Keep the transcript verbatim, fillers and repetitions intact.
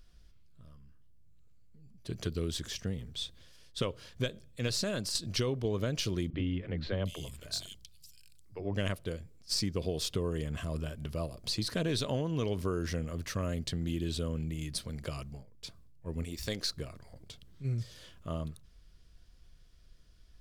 um, to, to those extremes. So that, in a sense, Job will eventually be an example of that. But we're going to have to see the whole story and how that develops. He's got his own little version of trying to meet his own needs when God won't, or when he thinks God won't. Mm. Um,